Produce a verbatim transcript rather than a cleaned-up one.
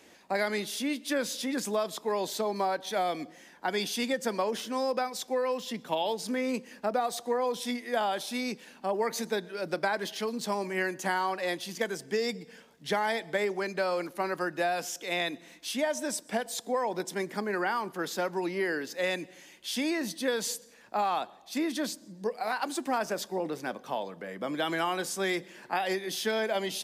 Like, I mean, she just, she just loves squirrels so much. Um, I mean, she gets emotional about squirrels. She calls me about squirrels. She, uh, she uh, works at the, the Baptist Children's Home here in town, and she's got this big, giant bay window in front of her desk, and she has this pet squirrel that's been coming around for several years, and she is just, uh, she's just, I'm surprised that squirrel doesn't have a collar, babe. I mean, I mean honestly, I, it should, I mean, she